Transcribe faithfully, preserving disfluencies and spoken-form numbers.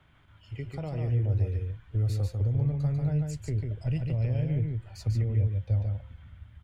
昼から夜までおよそ子供の考えつくありとあらゆる遊びをやった。